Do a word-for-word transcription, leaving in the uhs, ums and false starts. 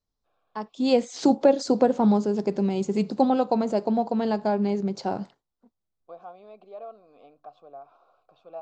Aquí es súper, súper famoso eso que tú me dices. ¿Y tú cómo lo comes? ¿Cómo comen la carne desmechada? Pues a mí me criaron en cazuela, cazuela